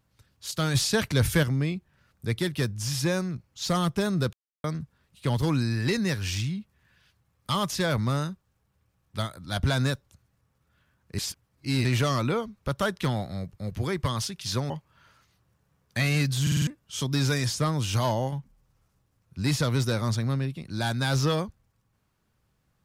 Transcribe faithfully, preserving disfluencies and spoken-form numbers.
C'est un cercle fermé de quelques dizaines, centaines de personnes qui contrôlent l'énergie entièrement dans la planète. Et, et les gens-là, peut-être qu'on on, on pourrait y penser qu'ils ont induit sur des instances genre les services de renseignement américains, la NASA,